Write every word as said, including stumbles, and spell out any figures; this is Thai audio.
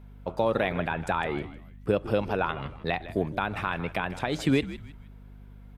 แล้วก็แรงบันดาลใจเพื่อเพิ่มพลังและภูมิต้านทานในการใช้ชีวิต